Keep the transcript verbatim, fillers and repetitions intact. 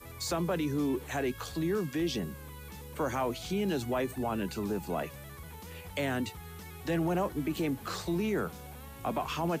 somebody who had a clear vision for how he and his wife wanted to live life, and then went out and became clear about how much